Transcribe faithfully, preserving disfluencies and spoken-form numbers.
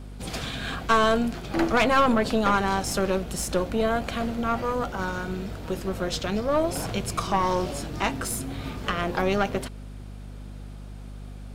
Um, right now I'm working on a sort of dystopia kind of novel um, with reverse gender roles. It's called X, and I really like the